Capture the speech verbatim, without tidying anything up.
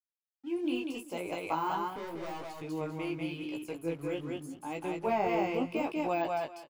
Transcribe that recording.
You need to say a fond farewell to, or maybe it's a good riddance. Either way, look at what